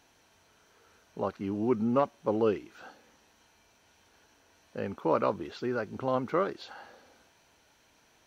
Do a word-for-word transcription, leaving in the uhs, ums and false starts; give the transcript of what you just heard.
like you would not believe. And quite obviously they can climb trees.